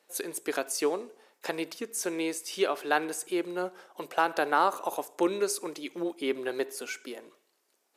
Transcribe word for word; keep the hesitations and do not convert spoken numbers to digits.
zur Inspiration, kandidiert zunächst hier auf Landesebene und plant danach auch auf Bundes- und E U-Ebene mitzuspielen.